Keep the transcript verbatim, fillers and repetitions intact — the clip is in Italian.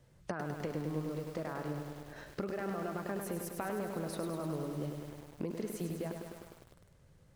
Tante del mondo letterario. Programma una vacanza in Spagna con la sua nuova moglie, mentre Silvia